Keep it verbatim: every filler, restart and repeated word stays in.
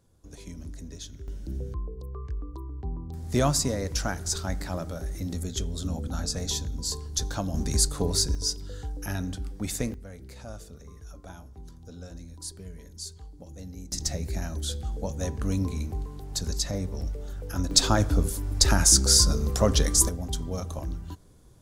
the human condition. The R C A attracts high caliber individuals and organisations to come on these courses, and we think very carefully about the learning experience, what they need to take out, what they're bringing to the table, and the type of tasks and projects they want to work on.